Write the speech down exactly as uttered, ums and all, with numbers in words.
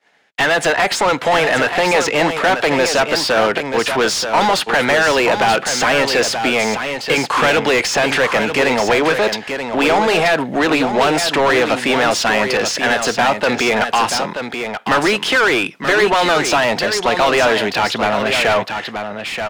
And that's an excellent point, and, and the thing is, in prepping this episode, which was almost primarily about scientists being incredibly eccentric and getting away with it, we only had really one story of a female scientist, and it's about them being awesome. Marie Curie, very well-known scientist, like all the others we talked about on this show.